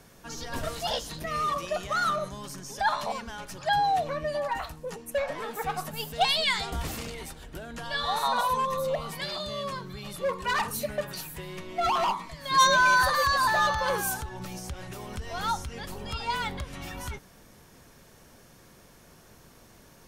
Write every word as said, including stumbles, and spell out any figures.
Please, no! The balls! No! No! Running around! We can't! No! No! We're back to the... No! No! Something to stop us! Well, this is the end!